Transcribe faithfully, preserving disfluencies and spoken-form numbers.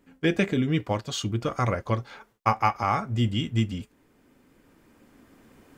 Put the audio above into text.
vedete che lui mi porta subito al record A A A D D D D.